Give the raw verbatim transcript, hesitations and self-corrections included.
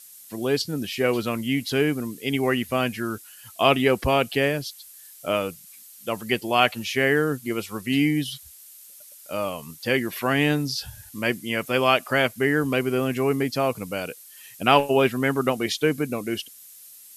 for listening. The show is on YouTube and anywhere you find your audio podcast. Uh, don't forget to like and share. Give us reviews. Um, tell your friends. Maybe, you know, if they like craft beer, maybe they'll enjoy me talking about it. And always remember, don't be stupid. Don't do stupid.